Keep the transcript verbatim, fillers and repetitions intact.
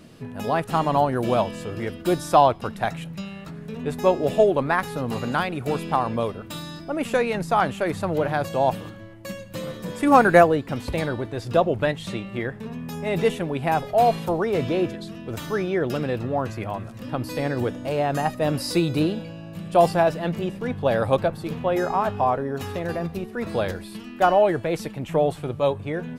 and lifetime on all your welds, so you have good solid protection. This boat will hold a maximum of a ninety horsepower motor. Let me show you inside and show you some of what it has to offer. The two hundred L E comes standard with this double bench seat here. In addition, we have all Faria gauges with a three year limited warranty on them. Comes standard with A M F M C D, which also has M P three player hookup so you can play your iPod or your standard M P three players. Got all your basic controls for the boat here.